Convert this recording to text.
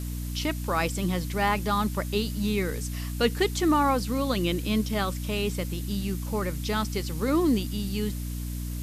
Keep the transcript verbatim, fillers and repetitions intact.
Chip pricing has dragged on for eight years, but could tomorrow's ruling in Intel's case at the E U Court of Justice ruin the E U's